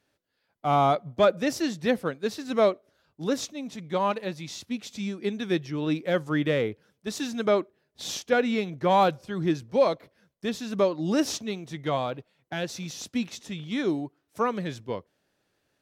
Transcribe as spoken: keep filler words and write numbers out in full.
Uh, but this is different. This is about listening to God as He speaks to you individually every day. This isn't about studying God through His book. This is about listening to God as He speaks to you from His book.